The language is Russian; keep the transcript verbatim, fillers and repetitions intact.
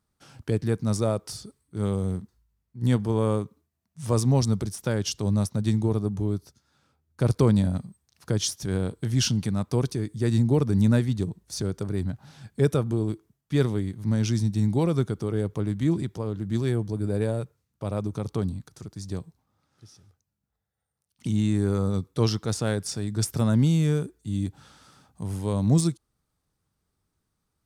пять лет назад э, не было возможно представить, что у нас на День города будет Картония в качестве вишенки на торте. Я День города ненавидел все это время. Это был первый в моей жизни День города, который я полюбил, и полюбил я его благодаря параду Картонии, который ты сделал. Спасибо. И э, тоже касается и гастрономии, и в музыке.